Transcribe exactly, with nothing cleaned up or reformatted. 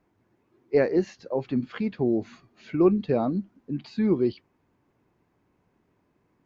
Er ist auf dem Friedhof Fluntern in Zürich.